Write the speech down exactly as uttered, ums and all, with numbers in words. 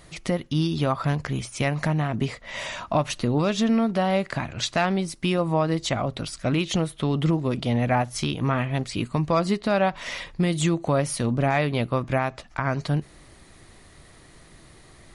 Richter i Johann Christian Cannabich. Opšte je uvaženo da je Karl Stamitz bio vodeća autorska ličnost u drugoj generaciji mannheimskih kompozitora, među koje se ubrajaju njegov brat Anton